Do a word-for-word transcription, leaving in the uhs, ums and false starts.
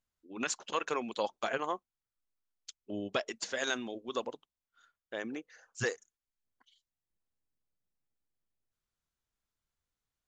وناس كتار كانوا متوقعينها، وبقت فعلا موجوده برضه. فاهمني؟ زي